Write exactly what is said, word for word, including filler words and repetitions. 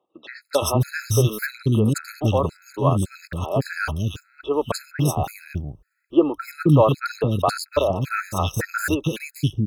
اور جب وہ یہ مکمل طور پر